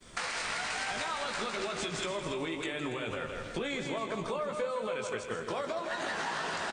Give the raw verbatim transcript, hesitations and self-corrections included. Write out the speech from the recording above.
And now let's look at what's in store for the weekend weather. Please welcome Chlorophyll Lettuce Crisper. Chlorophyll?